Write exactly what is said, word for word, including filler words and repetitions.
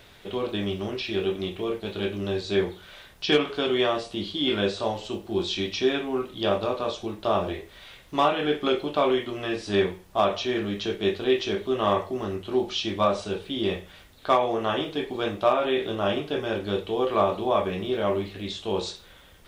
de minuni și râvnitor către Dumnezeu, cel căruia stihiile s-au supus și cerul i-a dat ascultare, marele plăcut al lui Dumnezeu, a celui ce petrece până acum în trup și va să fie, ca o înainte cuvântare, înainte mergător la a doua venire a lui Hristos,